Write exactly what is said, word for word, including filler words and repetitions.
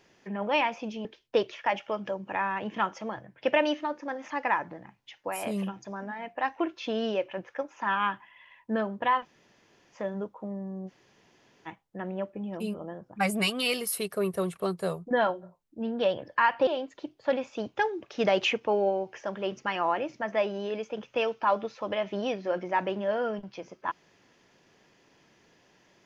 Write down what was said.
não ganhar esse dinheiro que ter que ficar de plantão pra, em final de semana. Porque pra mim, final de semana é sagrado, né? Tipo, é, final de semana é pra curtir, é pra descansar, não pra pensando com... É, na minha opinião, Sim. pelo menos. Mas nem eles ficam, então, de plantão? Não, ninguém. Há clientes que solicitam, que daí, tipo, que são clientes maiores, mas daí eles têm que ter o tal do sobreaviso, avisar bem antes e tal.